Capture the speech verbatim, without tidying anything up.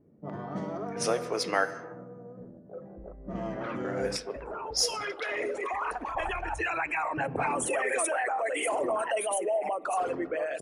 His life was marked. Sorry, baby. And y'all can see that I got on that bounce. Hold on, I think I'll walk my car. Let me bad.